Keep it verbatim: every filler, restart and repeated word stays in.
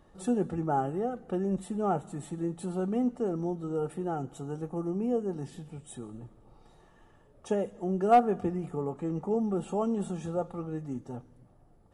L'azione primaria per insinuarsi silenziosamente nel mondo della finanza, dell'economia e delle istituzioni. C'è un grave pericolo che incombe su ogni società progredita.